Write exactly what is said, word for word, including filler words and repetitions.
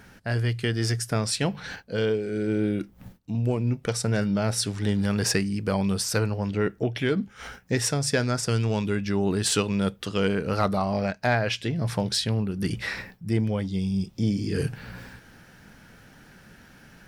avec euh, des extensions. Euh, moi, nous, personnellement, si vous voulez venir l'essayer, ben, on a Seven Wonders au club. Essentiellement, Seven Wonders Duel est sur notre euh, radar à acheter en fonction là, des, des moyens et... Euh,